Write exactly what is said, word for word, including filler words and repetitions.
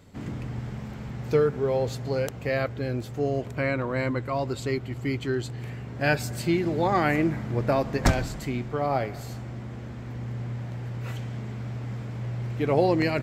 Third row split, captains, full panoramic, all the safety features. S T line without the S T price. Get a hold of me on